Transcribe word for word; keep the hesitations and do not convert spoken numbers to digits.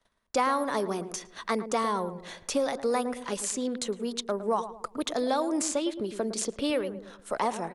Down I went, and down, till at length I seemed to reach a rock which alone saved me from disappearing forever.